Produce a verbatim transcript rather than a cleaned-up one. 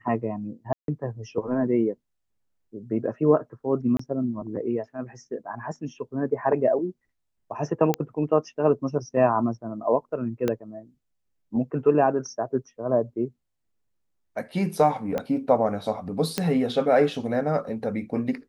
حاجة يعني، هل انت في الشغلانة ديت بيبقى في وقت فاضي مثلا ولا ايه؟ عشان انا بحس انا حاسس ان الشغلانة دي حرجة قوي، وحاسس انت ممكن تكون بتقعد تشتغل اتناشر ساعة مثلا او اكتر من كده كمان. ممكن تقول لي عدد الساعات اللي بتشتغلها قد ايه؟ اكيد صاحبي، اكيد طبعا يا صاحبي. بص، هي شبه اي شغلانه، انت بيكون ليك